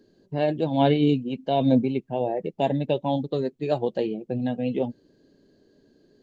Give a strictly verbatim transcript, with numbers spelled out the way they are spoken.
है जो हमारी गीता में भी लिखा हुआ है कि कार्मिक अकाउंट तो व्यक्ति का होता ही है कहीं ना कहीं, जो